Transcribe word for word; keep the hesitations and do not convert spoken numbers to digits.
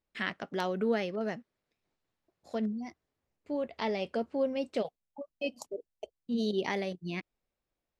หากับเราด้วยว่าแบบคนเนี้ยพูดอะไรก็พูดไม่จบพูดไม่ครบสักทีอะไรเงี้ย